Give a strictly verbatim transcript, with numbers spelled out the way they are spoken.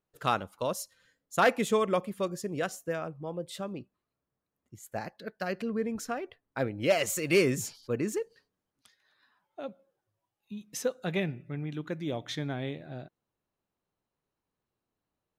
Khan, of course. Sai Kishore, Lockie Ferguson, Yash Dayal, Mohammad Shami. Is that a title-winning side? I mean, yes, it is. But is it? Uh, so, again, when we look at the auction, I... Uh,